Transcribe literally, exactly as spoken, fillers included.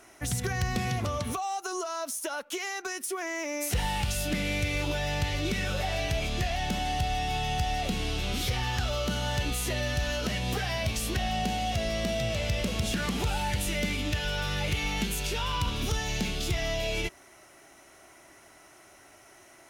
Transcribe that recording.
Scream of all the love stuck in between. Text me when you hate me, yell until it breaks me. Your words ignite, it's complicated.